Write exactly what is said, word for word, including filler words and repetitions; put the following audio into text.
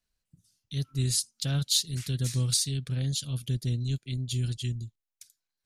It discharges into the Bourchier branch of the Danube in Giverny.